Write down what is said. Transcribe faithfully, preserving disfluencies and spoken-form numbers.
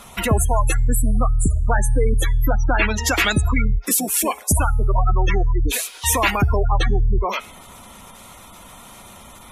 Girls heart, it's all nuts. White spades, flash diamonds, Jackman's queen. It's all fucked. Sat nigga, but I don't know niggas. Star Michael, I'm no nigga.